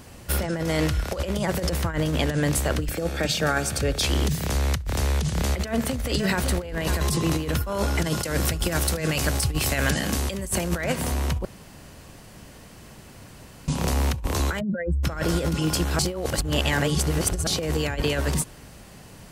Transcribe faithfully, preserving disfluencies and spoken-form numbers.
feminine, or any other defining elements that we feel pressurized to achieve. I don't think that you have to wear makeup to be beautiful, and I don't think you have to wear makeup to be feminine. In the same breath, I embrace body and beauty positive and I share the idea of